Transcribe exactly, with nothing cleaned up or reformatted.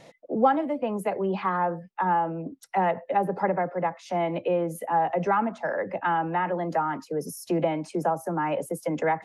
One of the things that we have um, uh, as a part of our production is uh, a dramaturg, um, Madeline Daunt, who is a student, who's also my assistant director.